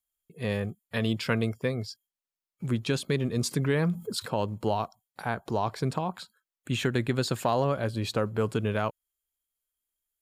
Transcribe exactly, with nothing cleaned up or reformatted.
and any trending things. We just made an Instagram. It's called Block at Blocks and Talks. Be sure to give us a follow as we start building it out.